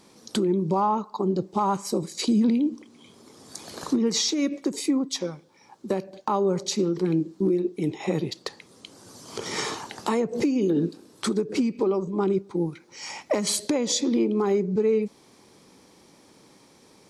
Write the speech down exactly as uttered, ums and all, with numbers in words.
to embark on the path of healing will shape the future that our children will inherit. I appeal to the people of Manipur, especially my brave